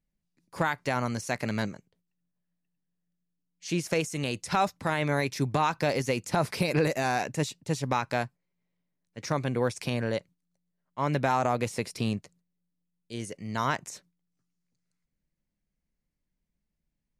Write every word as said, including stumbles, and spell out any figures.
crackdown on the Second Amendment. She's facing a tough primary. Chewbacca is a tough candidate. Uh, Tish- Tishbaka, the Trump-endorsed candidate, on the ballot August sixteenth, is not.